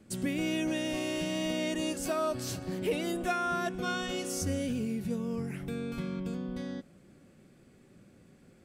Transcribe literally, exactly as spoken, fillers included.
Spirit exalts in God my Savior.